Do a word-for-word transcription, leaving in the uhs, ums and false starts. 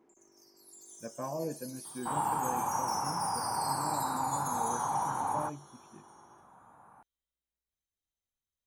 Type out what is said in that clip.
La parole est à Monsieur Jean-Frédéric Fortin, pour soutenir l'amendement numéro cent cinquante-trois rectifié.